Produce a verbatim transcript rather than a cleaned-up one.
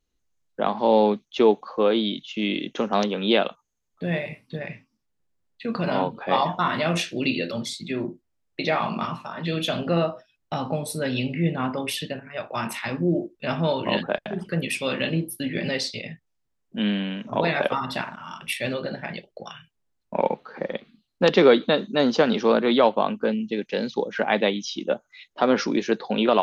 然后就可以去正常营业了。对对，就可能老板要处理的东西就比较麻烦， okay. 就整个呃公司的营运啊都是跟他有关，财务，然后人、okay. 跟你说人力资源那些，嗯， okay. 未来发展啊全都跟他有关。OK， 那这个那那你像你说的这个药房跟这个诊所是挨在一起的，他们属于是同一个老